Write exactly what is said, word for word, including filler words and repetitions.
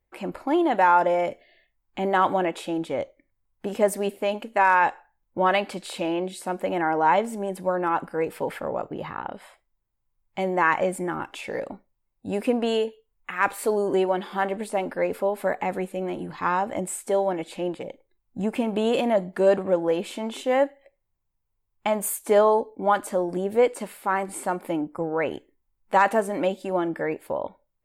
complain about it and not want to change it, because we think that wanting to change something in our lives means we're not grateful for what we have. And that is not true. You can be absolutely one hundred percent grateful for everything that you have and still want to change it. You can be in a good relationship and still want to leave it to find something great. That doesn't make you ungrateful.